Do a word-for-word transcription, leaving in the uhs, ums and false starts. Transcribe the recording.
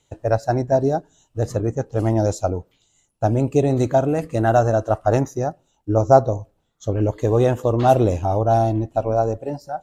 Esperas sanitarias del Servicio Extremeño de Salud. También quiero indicarles que en aras de la transparencia, los datos sobre los que voy a informarles ahora en esta rueda de prensa